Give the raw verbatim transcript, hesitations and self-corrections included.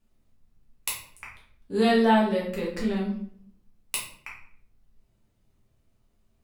Ɣe la le keklem.